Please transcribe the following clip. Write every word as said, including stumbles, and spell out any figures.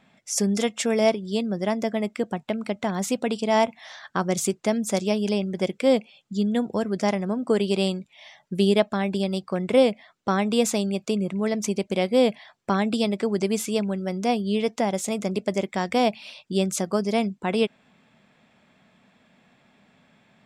சுந்தரச்சோழர் ஏன் மதுராந்தகனுக்கு பட்டம் கட்ட ஆசைப்படுகிறார்? அவர் சித்தம் சரியாயில்லை என்பதற்கு இன்னும் ஓர் உதாரணமும் கூறுகிறேன். வீரபாண்டியனை கொன்று பாண்டிய சைன்யத்தை நிர்மூலம் செய்த பிறகு பாண்டியனுக்கு உதவி செய்ய முன்வந்த ஈழத்து அரசனை தண்டிப்பதற்காக என் சகோதரன் படைய